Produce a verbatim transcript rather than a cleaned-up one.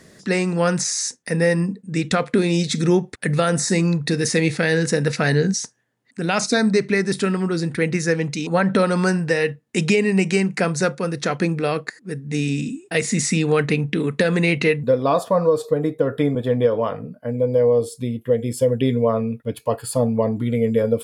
playing once, and then the top two in each group advancing to the semifinals and the finals. The last time they played this tournament was in twenty seventeen. One tournament that again and again comes up on the chopping block with the I C C wanting to terminate it. The last one was twenty thirteen, which India won. And then there was the twenty seventeen one, which Pakistan won, beating India in the